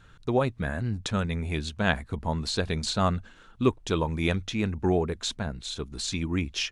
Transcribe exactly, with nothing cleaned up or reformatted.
The white man, turning his back upon the setting sun, looked along the empty and broad expanse of the sea reach.